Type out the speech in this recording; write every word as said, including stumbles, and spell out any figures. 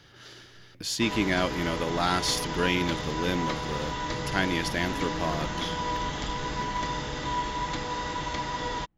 seeking out, you know, the last grain of the limb of the tiniest arthropod.